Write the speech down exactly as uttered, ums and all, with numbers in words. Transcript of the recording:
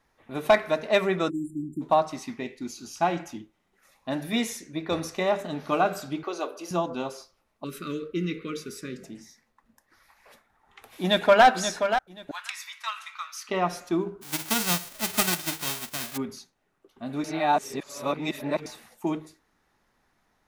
the fact that everybody is going to participate to society. And this becomes scarce and collapse because of disorders of our unequal societies. In a collapse, in a collapse in a what is vital becomes scarce too because of ecological goods. And we have next food.